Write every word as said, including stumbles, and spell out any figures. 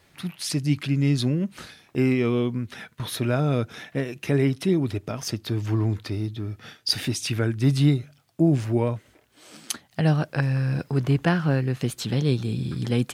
toutes ces déclinaisons. Et euh, pour cela, euh, quelle a été au départ cette volonté de ce festival dédié aux voix ? Alors, euh, au départ, le festival, il, est, il a été